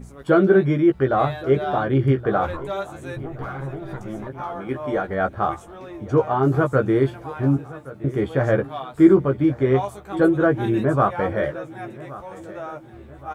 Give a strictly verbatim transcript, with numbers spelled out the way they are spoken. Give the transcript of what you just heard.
चंद्रगिरी किला एक तारीखी किला है। तामीर किया गया था, जो आंध्र प्रदेश हिंद के शहर तिरुपति के चंद्रगिरी में वाक़ है।